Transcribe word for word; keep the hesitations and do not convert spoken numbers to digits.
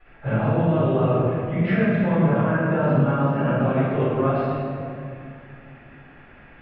and a whole lot of love. You transformed one hundred thousand miles and a body full of rust.